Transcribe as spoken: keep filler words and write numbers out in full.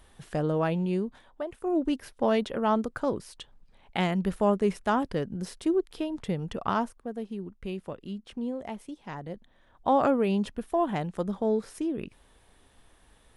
The fellow I knew went for a week's voyage around the coast, and before they started, the steward came to him to ask whether he would pay for each meal as he had it, or arrange beforehand for the whole series.